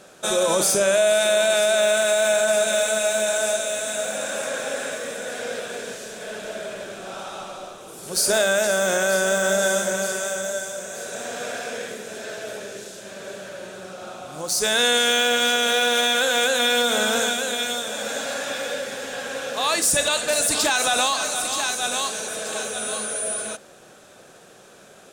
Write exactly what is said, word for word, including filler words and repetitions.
آی صدات برسه کربلا.